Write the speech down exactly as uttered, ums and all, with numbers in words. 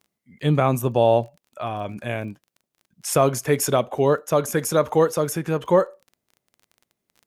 inbounds the ball, um, and Suggs takes it up court. Suggs takes it up court. Suggs takes it up court.